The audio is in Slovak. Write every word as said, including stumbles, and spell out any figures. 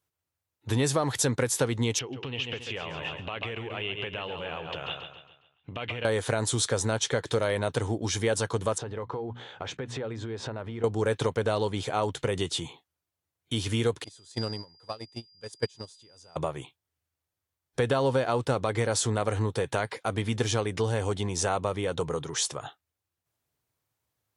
Dnes vám chcem predstaviť niečo úplne špeciálne. Bagheru a jej pedálové autá. Baghera je francúzska značka, ktorá je na trhu už viac ako dvadsať rokov a špecializuje sa na výrobu retropedálových aut pre deti. Ich výrobky sú synonymom kvality, bezpečnosti a zábavy. Pedálové autá Baghera sú navrhnuté tak, aby vydržali dlhé hodiny zábavy a dobrodružstva.